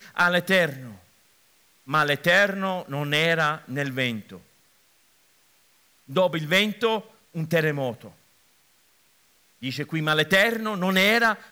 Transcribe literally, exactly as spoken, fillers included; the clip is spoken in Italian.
all'Eterno, ma l'Eterno non era nel vento. Dopo il vento un terremoto. Dice qui, ma l'Eterno non era